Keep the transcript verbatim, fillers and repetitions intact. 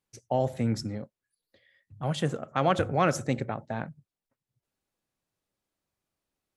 all things new. I want you to, I want, to, want us to think about that.